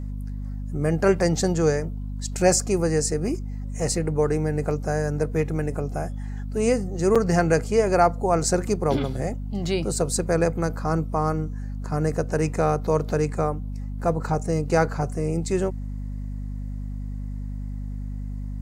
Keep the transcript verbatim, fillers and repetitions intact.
Mental tension जो है, stress की वजह से भी एसिड बॉडी में निकलता है, अंदर पेट में निकलता है। तो ये जरूर ध्यान रखिए, अगर आपको अल्सर की प्रॉब्लम है जी। तो सबसे पहले अपना खान पान, खाने का तरीका, तौर तरीका, कब खाते हैं, क्या खाते हैं, इन चीज़ों